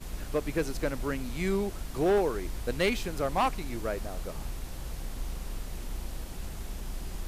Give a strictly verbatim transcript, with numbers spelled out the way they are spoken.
but because it's going to bring you glory. The nations are mocking you right now, God.